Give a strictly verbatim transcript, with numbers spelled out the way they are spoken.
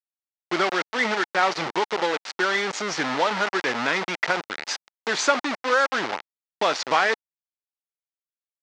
With over three hundred thousand bookable experiences in one hundred ninety countries, there's something for everyone. Plus, Viator